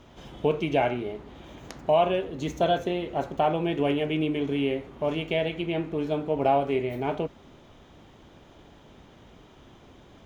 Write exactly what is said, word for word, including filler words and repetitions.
होती जा रही है। और जिस तरह से अस्पतालों में दवाइयाँ भी नहीं मिल रही है और ये कह रहे हैं कि भी हम टूरिज़्म को बढ़ावा दे रहे हैं, ना तो